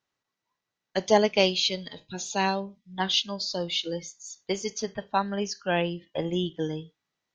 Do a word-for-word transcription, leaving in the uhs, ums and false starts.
A delegation of Passau National Socialists visited the family's grave illegally.